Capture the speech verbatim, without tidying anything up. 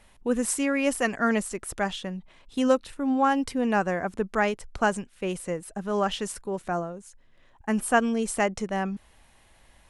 With a serious and earnest expression, he looked from one to another of the bright, pleasant faces of the luscious schoolfellows, and suddenly said to them,